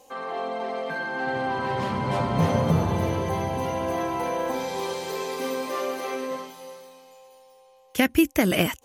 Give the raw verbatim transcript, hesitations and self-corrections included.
Kapitel ett.